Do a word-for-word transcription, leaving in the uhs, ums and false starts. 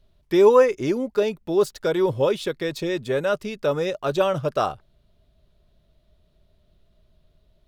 તેઓએ એવું કંઈક પોસ્ટ કર્યું હોઈ શકે છે જેનાથી તમે અજાણ હતા.